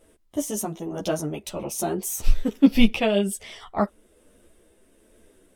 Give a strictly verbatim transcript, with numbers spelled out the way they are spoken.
this is something that doesn't make total sense because our